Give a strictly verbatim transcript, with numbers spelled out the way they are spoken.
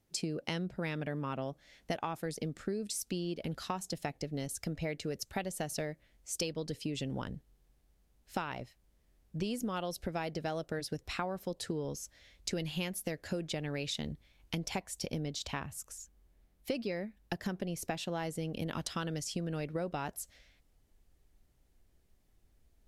to M-parameter model that offers improved speed and cost-effectiveness compared to its predecessor, Stable Diffusion one. Five. These models provide developers with powerful tools to enhance their code generation and text-to-image tasks. Figure, a company specializing in autonomous humanoid robots,